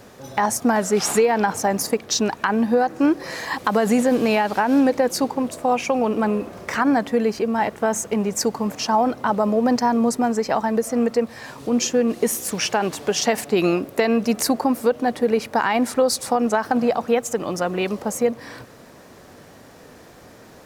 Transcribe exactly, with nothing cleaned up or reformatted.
erstmal sich sehr nach Science Fiction anhörten. Aber Sie sind näher dran mit der Zukunftsforschung und man kann natürlich immer etwas in die Zukunft schauen. Aber momentan muss man sich auch ein bisschen mit dem unschönen Ist-Zustand beschäftigen. Denn die Zukunft wird natürlich beeinflusst von Sachen, die auch jetzt in unserem Leben passieren.